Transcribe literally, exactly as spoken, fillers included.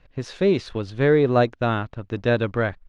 his face was very like that of the dead Abrek,